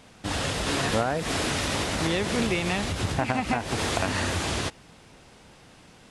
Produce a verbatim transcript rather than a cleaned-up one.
Right? Beautiful dinner.